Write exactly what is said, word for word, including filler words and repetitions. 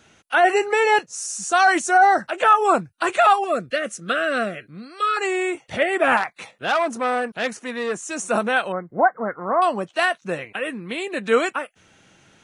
I didn't mean it! Sorry, sir! I got one! I got one! That's mine! Money! Payback! That one's mine. Thanks for the assist on that one. What went wrong with that thing? I didn't mean to do it. I...